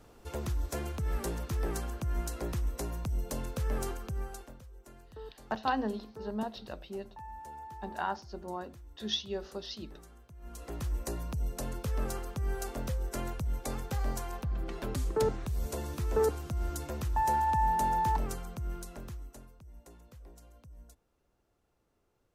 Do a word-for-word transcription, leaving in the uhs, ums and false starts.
But finally the merchant appeared and asked the boy to shear for sheep.